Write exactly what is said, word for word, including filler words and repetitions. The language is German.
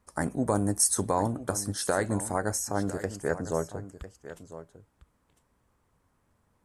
Ein U-Bahn-Netz zu bauen, das den steigenden Fahrgastzahlen gerecht werden sollte.